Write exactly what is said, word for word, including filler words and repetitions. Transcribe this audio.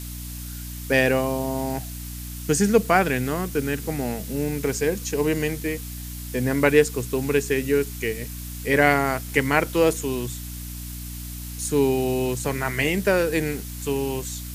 Pero, pues es lo padre, ¿no? Tener como un research. Obviamente tenían varias costumbres ellos, que era quemar todas sus sus ornamentas, en sus